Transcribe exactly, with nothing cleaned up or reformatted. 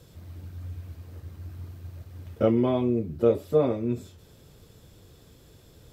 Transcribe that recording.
Among the sons